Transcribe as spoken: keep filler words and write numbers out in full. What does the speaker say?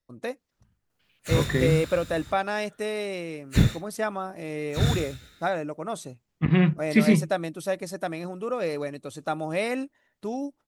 conté. Este, Ok. pero está el pana este, ¿cómo se llama? Eh, Ure, ¿sabes? ¿Lo conoces? Ujú. Sí, Bueno, ese sí. también, tú sabes que ese también es un duro. Eh, bueno, entonces estamos él, tú,